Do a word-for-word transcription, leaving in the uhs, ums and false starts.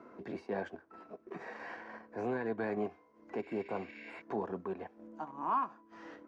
и присяжных. Знали бы они, какие там споры были. Ага.